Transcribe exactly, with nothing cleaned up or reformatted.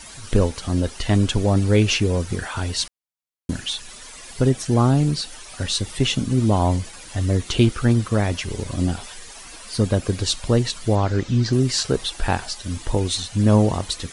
built on the ten to one ratio of your highest corners, but its lines are sufficiently long and they're tapering gradual enough so that the displaced water easily slips past and poses no obstacle.